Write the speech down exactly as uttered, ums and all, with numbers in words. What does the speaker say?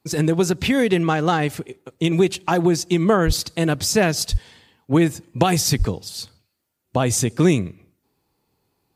And there was a period in my life in which I was immersed and obsessed with bicycles, bicycling.